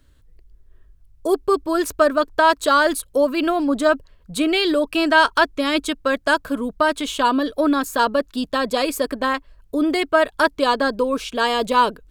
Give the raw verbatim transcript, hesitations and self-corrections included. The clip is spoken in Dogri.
उप पुलस प्रवक्ता चार्ल्स ओविनो मूजब, जि'नें लोकें दा हत्याएं च परतक्ख रूपा च शामल होना साबत कीता जाई सकदा ऐ, उं'दे पर हत्या दा दोश लाया जाग।